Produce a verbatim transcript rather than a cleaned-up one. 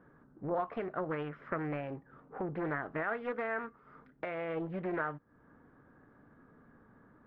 walking away from men who do not value them, and you do not